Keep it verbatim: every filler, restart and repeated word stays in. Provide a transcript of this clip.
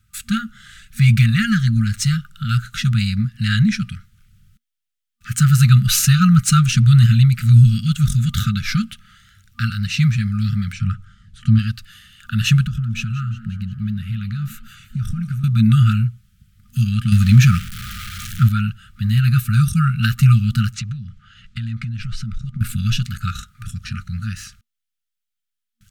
יופתע ויגלה על הרגולציה רק כשבאים להעניש אותו. הצו הזה גם אוסר על מצב שבו נהלים יקבעו הוראות וחובות חדשות על אנשים שהם לא הממשלה. זאת אומרת, אנשים בתוך הממשלה, נגיד מנהל אגף, יכול לקבוע בנוהל הוראות לעובדים שלו. אבל מנהל אגף לא יכול להטיל הוראות על הציבור, אלא אם כן יש לו סמכות מפורשת לכך בחוק של הקונגרס.